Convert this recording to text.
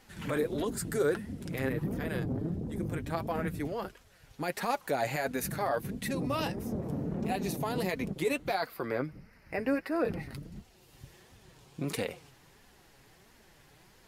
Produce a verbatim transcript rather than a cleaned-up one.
but it looks good, and it kind of, you can put a top on it if you want. My top guy had this car for two months, and I just finally had to get it back from him and do it to it. Okay.